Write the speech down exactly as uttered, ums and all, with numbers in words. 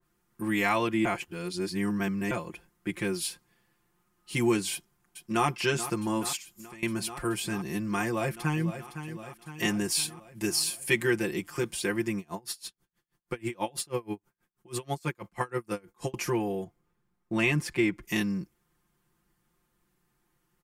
reality does is he remained because he was not just not, the most not, famous not, person not, in my lifetime, lifetime, lifetime and this lifetime, this figure that eclipsed everything else, but he also was almost like a part of the cultural landscape in